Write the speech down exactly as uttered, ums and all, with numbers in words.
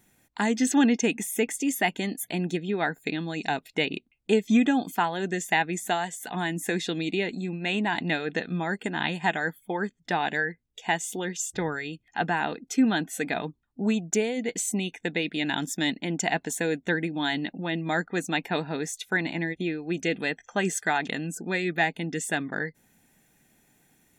I just want to take sixty seconds and give you our family update. If you don't follow the Savvy Sauce on social media, you may not know that Mark and I had our fourth daughter, Kessler Story, about two months ago. We did sneak the baby announcement into episode thirty-one when Mark was my co-host for an interview we did with Clay Scroggins way back in December.